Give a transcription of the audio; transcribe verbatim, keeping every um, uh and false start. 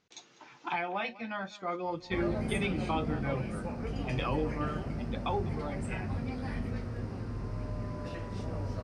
I liken our struggle to getting buggered over, and over, and over again.